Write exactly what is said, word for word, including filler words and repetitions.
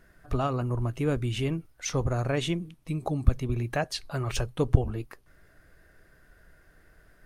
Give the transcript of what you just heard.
la normativa vigent sobre règim d'incompatibilitats en el sector públic.